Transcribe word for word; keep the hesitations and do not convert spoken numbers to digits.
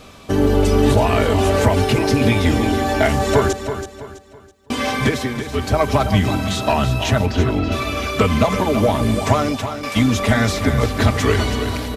Live from K T V U and first, first, first, first. This is the ten o'clock news on Channel two, the number one prime time newscast in the country.